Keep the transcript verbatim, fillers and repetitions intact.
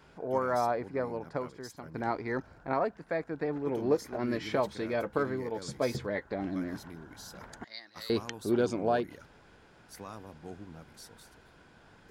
or uh, if you got a little toaster or something out here. And I like the fact that they have a little lip on this shelf, so you got a perfect little spice rack down in there. And hey, who doesn't like